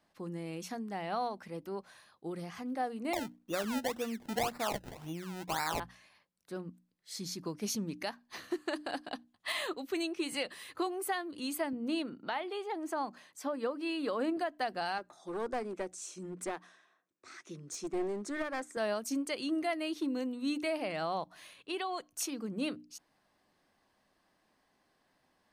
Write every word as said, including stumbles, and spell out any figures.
보내셨나요? 그래도 올해 한가위는 연배금 들어서 다행입니다. 좀 쉬시고 계십니까? 오프닝 퀴즈 공삼이삼 님 만리장성 저 여기 여행 갔다가 걸어다니다 진짜 박임치 되는 줄 알았어요. 진짜 인간의 힘은 위대해요. 일오칠구 님